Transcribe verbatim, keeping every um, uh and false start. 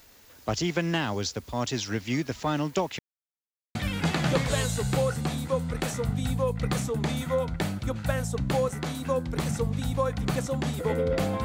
But even now, as the parties review the final document, Io penso positivo perché son vivo, perché son vivo. Io penso positivo perché son vivo e finché son vivo.